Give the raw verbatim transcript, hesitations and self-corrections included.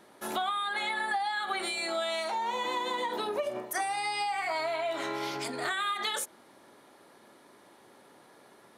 Fall in love with you every day, and I just